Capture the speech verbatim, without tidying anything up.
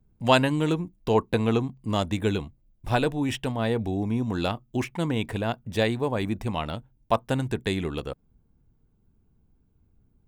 വനങ്ങളും തോട്ടങ്ങളും നദികളും ഫലഭൂയിഷ്ഠമായ ഭൂമിയുമുള്ള ഉഷ്ണമേഖലാ ജൈവവൈവിധ്യമാണ് പത്തനംതിട്ടയിലുള്ളത്.